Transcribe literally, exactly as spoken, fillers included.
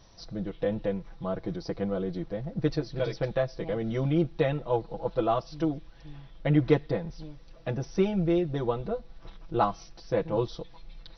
में जो ten ten मार के जो सेकेंड वाले जीते हैं, which is which is fantastic. Yeah. I mean, you need ten of of the last two, yeah. and you get tens. Yeah. And the same way they won the last set yeah. also.